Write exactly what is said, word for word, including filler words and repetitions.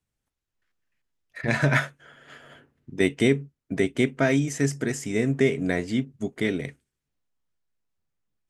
¿De qué, de qué país es presidente Nayib Bukele?